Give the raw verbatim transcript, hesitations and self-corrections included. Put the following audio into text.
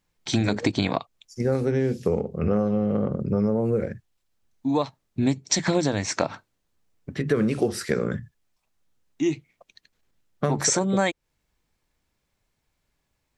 金額的には。金額で言うと、な、ななまんぐらい。ってうわ、めっちゃ買うじゃないですか。言ってもにこっすけどね。え、さんくさい僕そんな